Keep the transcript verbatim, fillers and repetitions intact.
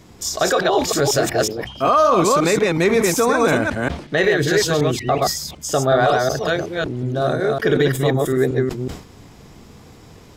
I got lost for a second. Oh, so maybe maybe it's still in there. Maybe it was just from somewhere else. I don't know. Could have been from through in the room.